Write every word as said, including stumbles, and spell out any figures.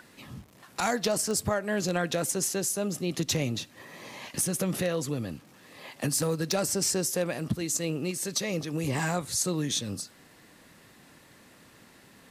Our justice partners and our justice systems need to change. The system fails women. And so the justice system and policing needs to change, and we have solutions.